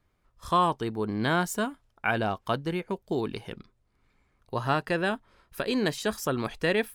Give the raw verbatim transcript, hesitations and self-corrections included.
خاطب الناس على قدر عقولهم. وهكذا فإن الشخص المحترف